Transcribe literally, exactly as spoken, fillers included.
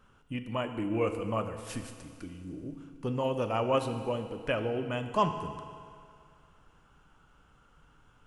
It might be worth another fifty to you to know that I wasn't going to tell old man Compton.